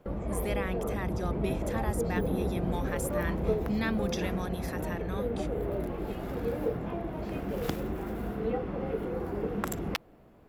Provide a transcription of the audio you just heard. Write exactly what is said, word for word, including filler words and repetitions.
زرنگتر یا بهتر از بقیه ما هستند، نه مجرمانی خطرناک.